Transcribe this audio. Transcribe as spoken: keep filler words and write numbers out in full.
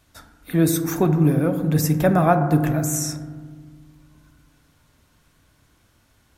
Et le souffre-douleur de ses camarades de classe.